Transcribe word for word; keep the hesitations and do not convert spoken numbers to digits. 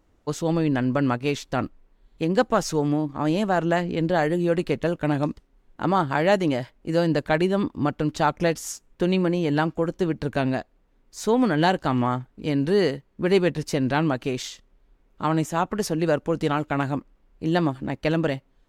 ஓ சோமுவின் நண்பன் மகேஷ் தான். எங்கப்பா சோமு, அவன் ஏன் வரல என்று அழுகையோடு கேட்டாள் கனகம். அம்மா அழாதீங்க, இதோ இந்த கடிதம் மற்றும் சாக்லேட்ஸ் துணிமணி எல்லாம் கொடுத்து விட்டுருக்காங்க. சோமு நல்லா இருக்காம்மா என்று விடைபெற்று சென்றான் மகேஷ். அவனை சாப்பிட சொல்லி வற்புறுத்தினாள் கனகம். இல்லைம்மா, நான் கிளம்புறேன்.